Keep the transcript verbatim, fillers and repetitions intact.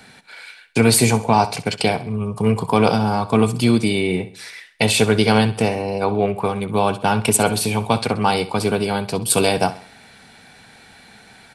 Per PlayStation quattro perché mh, comunque Call, eh, Call of Duty esce praticamente ovunque, ogni volta, anche se la PlayStation quattro ormai è quasi praticamente obsoleta.